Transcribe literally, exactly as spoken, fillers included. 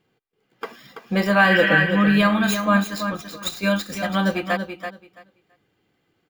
Més avall de Canmore hi ha unes quantes construccions que semblen habitatges.